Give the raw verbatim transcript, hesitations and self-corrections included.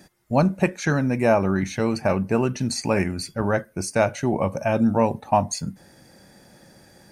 One picture in the gallery shows how diligent slaves erect the statue of Admiral Thomson.